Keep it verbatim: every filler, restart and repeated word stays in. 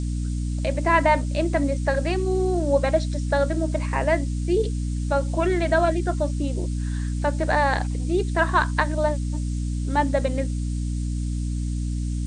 البتاع ده امتى بنستخدمه وبلاش تستخدمه في الحالات دي. فكل دواء ليه تفاصيله. فبتبقى دي بصراحة اغلى مادة بالنسبة